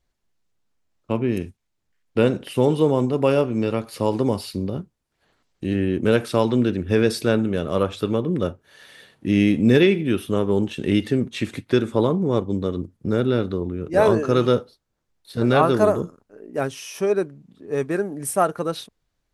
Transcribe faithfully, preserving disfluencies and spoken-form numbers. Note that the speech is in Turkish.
Tabii. Ben son zamanda bayağı bir merak saldım aslında. Ee, merak saldım dedim, heveslendim yani araştırmadım da. Ee, nereye gidiyorsun abi onun için? Eğitim çiftlikleri falan mı var bunların? Nerelerde oluyor? Ya Yani Ankara'da sen nerede Ankara buldun? yani şöyle e, benim lise arkadaşım